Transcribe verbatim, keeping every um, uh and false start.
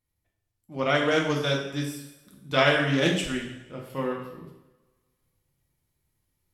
What I read was that this diary entry uh, for